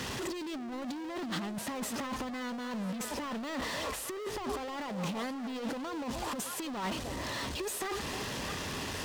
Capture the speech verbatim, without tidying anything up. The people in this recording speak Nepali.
पुत्रीले मोड्युलर भान्सा स्थापनामा विस्तारमा शिल्पकला र ध्यान दिएकोमा म खुसी भएँ। यो